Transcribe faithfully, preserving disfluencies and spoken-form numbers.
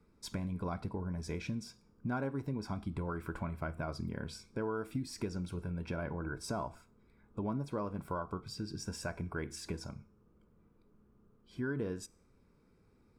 spanning galactic organizations, not everything was hunky-dory for twenty-five thousand years. There were a few schisms within the Jedi Order itself. The one that's relevant for our purposes is the Second Great Schism. Here it is.